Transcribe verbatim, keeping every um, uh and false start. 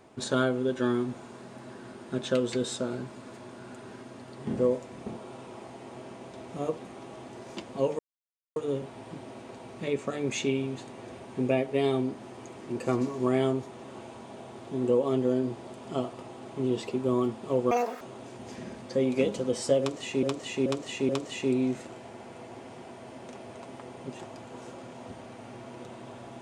side of the drum. I chose this side. Go up over the A-frame sheaves and back down and come around and go under and up. And you just keep going over until you get to the seventh sheave, sheave, sheave, sheave.